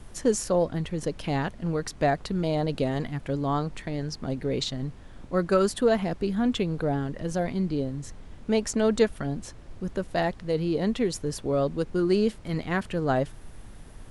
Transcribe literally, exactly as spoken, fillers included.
His soul enters a cat and works back to man again after long transmigration, or goes to a happy hunting ground as our Indians, makes no difference with the fact that he enters this world with belief in afterlife